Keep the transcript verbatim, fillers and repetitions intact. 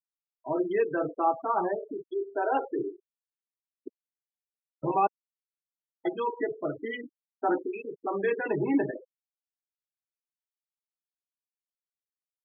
और ये दर्शाता है कि किस तरह से हमारे राज्यों के प्रति सरकार संवेदनहीन है।